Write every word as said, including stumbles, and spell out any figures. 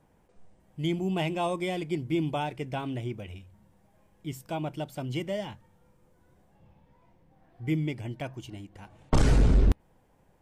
नींबू महंगा हो गया लेकिन विम बार के दाम नहीं बढ़े, इसका मतलब समझे दया? विम में घंटा कुछ नहीं था।